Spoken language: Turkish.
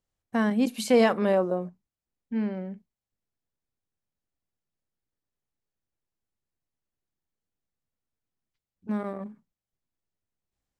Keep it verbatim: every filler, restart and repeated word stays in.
Ha, hiçbir şey yapmayalım. Hmm. Ha.